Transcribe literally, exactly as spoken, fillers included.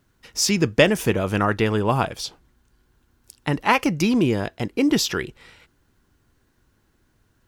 see the benefit of in our daily lives. And academia and industry